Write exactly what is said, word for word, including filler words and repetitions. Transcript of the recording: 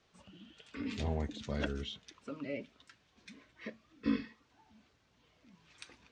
I don't like spiders. Someday.